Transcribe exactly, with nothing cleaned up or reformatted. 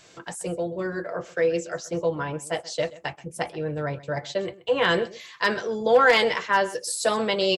a single word or phrase or single mindset shift that can set you in the right direction. And um, Lauren has so many